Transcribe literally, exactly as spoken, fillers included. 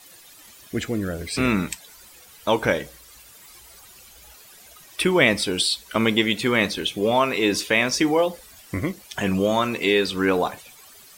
Which one you rather see? Mm. Okay. Two answers. I'm going to give you two answers. One is fantasy world, mm-hmm. and one is real life.